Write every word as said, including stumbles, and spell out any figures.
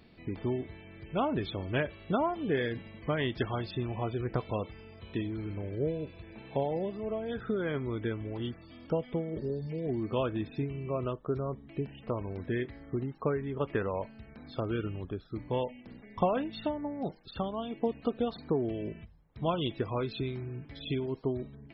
けど、なんでしょうね。なんで毎日配信を始めたかっていうのを、青空 エフエム でも言ったと思うが、自信がなくなってきたので、振り返りがてら喋るのですが、会社の社内ポッドキャストを毎日配信しようと